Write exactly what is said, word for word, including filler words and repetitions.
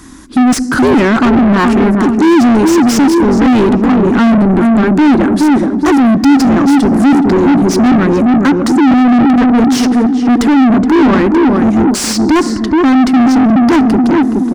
He was clear on the matter of the easily successful raid upon the island of Barbados. Every detail stood vividly in his memory up to the moment at which, returning aboard, he had stepped onto the deck again.